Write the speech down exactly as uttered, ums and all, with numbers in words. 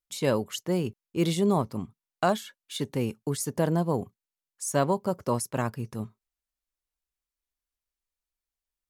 čia aukštai ir žinotum, aš šitai užsitarnavau savo kaktos prakaitu.